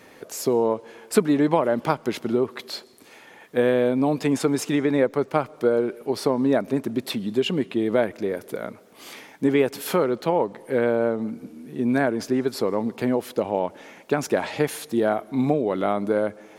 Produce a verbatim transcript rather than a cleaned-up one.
så, så blir det ju bara en pappersprodukt. Eh, någonting som vi skriver ner på ett papper och som egentligen inte betyder så mycket i verkligheten. Ni vet, företag eh, i näringslivet så, de kan ju ofta ha ganska häftiga målande